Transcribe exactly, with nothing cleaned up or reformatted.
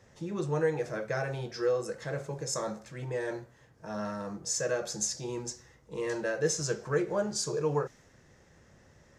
He was wondering if I've got any drills that kind of focus on three-man um, setups and schemes, and uh, this is a great one, so it'll work.